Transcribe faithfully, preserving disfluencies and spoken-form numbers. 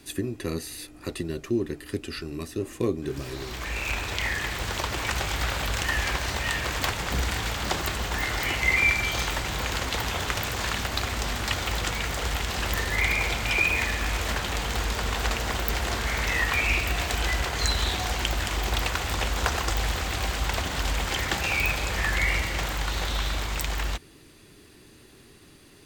Zwinters hat die Natur der kritischen Masse folgende Meinung.